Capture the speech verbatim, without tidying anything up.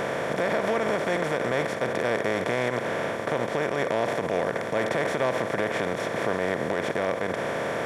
they have one of the things that makes a, a, a game completely off the board, like takes it off of predictions for me, which uh, and